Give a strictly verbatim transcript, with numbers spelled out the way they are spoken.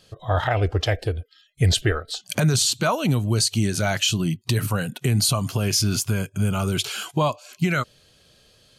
are highly protected in spirits. And the spelling of whiskey is actually different in some places than, than others. Well, you know,